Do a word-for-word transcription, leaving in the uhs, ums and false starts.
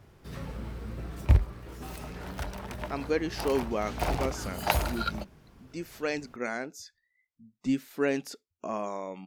I'm very sure we are conversant with the different grants, different um